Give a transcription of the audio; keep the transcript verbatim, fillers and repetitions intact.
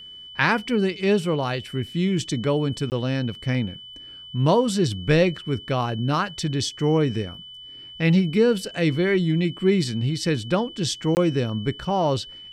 After the Israelites refused to go into the land of Canaan, Moses begs with God not to destroy them. And he gives a very unique reason. He says, don't destroy them because